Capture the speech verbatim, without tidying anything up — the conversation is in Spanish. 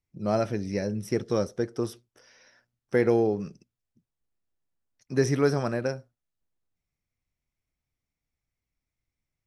no da la felicidad en ciertos aspectos, pero decirlo de esa manera,